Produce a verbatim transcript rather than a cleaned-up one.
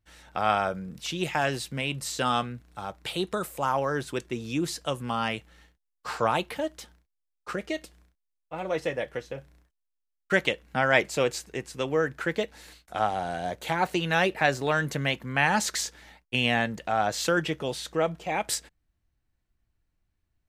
Um, she has made some uh, paper flowers with the use of my Cricut? Cricut? How do I say that, Krista? Cricut. All right, so it's it's the word Cricut. Uh, Kathy Knight has learned to make masks and uh, surgical scrub caps.